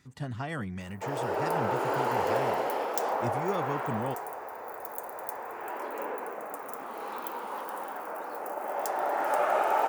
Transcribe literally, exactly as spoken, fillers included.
of ten hiring managers are having difficulty hiring. If you have open roles,